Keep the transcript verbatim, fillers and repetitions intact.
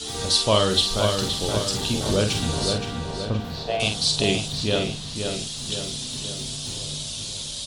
as far as practical, to keep regiments from state. Yeah, yeah, yeah.